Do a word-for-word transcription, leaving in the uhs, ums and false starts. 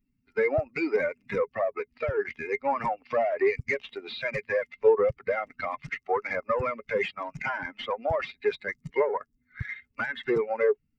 They won't do that until probably Thursday. They're going home Friday. It gets to the Senate. They have to vote up or down the conference report, and they have no limitation on time. So Morrissey just take the floor. Mansfield won't ever